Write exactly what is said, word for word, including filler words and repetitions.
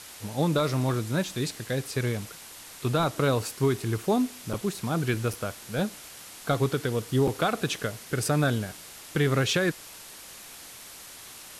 Он даже может знать, что есть какая-то си эр эм-ка. Туда отправился твой телефон, допустим, адрес доставки, да? Как вот эта вот его карточка персональная превращает